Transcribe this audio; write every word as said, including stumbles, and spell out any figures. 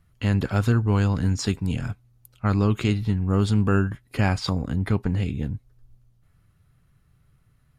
and other royal insignia are located in Rosenborg Castle in Copenhagen.